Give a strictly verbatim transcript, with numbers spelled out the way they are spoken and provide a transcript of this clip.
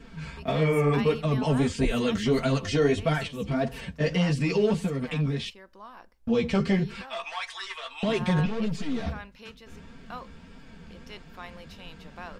Oh, but um, obviously a, luxur a luxurious bachelor pad uh, is the author of English Boy Cuckoo, uh, Mike Lever. Mike, good morning to you. On pages. Oh, it did finally change about.